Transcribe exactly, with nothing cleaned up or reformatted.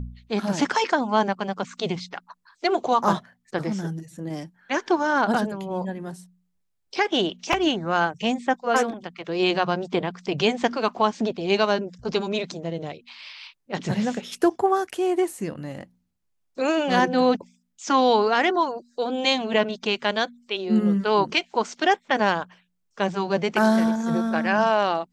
えっと、世はい。界観はなかなか好きでした。でも怖かっあ、たです。そうなんですね。で、あとは、あ、ちょっと気にあの、なります。キャリー、キャリーは原作はあ、読んだけど映画は見てなくて、原作が怖すぎて映画はとても見る気になれないやつあれなんかです。人コア系ですよね。うん、あの、割と。そう、あれも怨念恨み系かなっていううのと、ん。結構スプラッタな画像が出てきたりするかああ。ら、